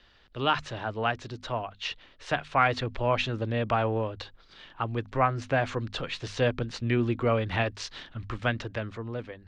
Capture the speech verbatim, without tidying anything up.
The latter had lighted a torch, set fire to a portion of the nearby wood, and with brands therefrom touched the serpents' newly growing heads, and prevented them from living.